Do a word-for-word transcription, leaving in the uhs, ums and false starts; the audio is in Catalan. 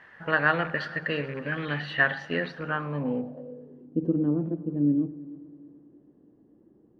aplegar la pesca caiguda en les xàrcies durant la nit, i tornaven ràpidament al port.